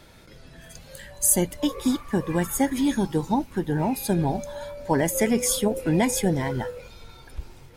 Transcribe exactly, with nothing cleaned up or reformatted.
Cette équipe doit servir de rampe de lancement pour la sélection nationale.